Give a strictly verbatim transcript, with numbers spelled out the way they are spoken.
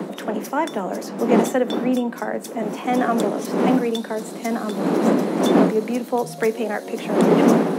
twenty-five dollars, we'll get a set of greeting cards and ten envelopes. ten greeting cards, ten envelopes. It'll be a beautiful spray paint art picture on each one.